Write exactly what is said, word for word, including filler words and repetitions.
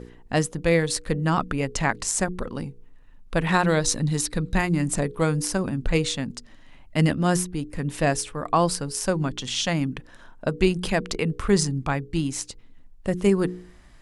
as the bears could not be attacked separately. But Hatteras and his companions had grown so impatient, and it must be confessed were also so much ashamed of being kept in prison by beasts, that they would